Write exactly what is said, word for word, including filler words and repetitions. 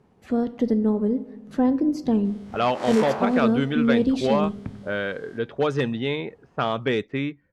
to the novel Frankenstein. Alors, on comprend qu'en deux mille vingt-trois, euh, le troisième lien s'est embêté